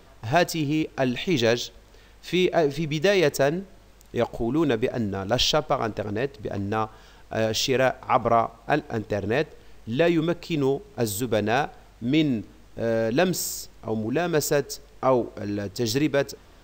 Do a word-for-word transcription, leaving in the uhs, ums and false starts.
هذه الحجج في في بداية يقولون بأن l'achat par internet بأن الشراء عبر الانترنت لا يمكن الزبناء من لمس أو ملامسة أو تجربة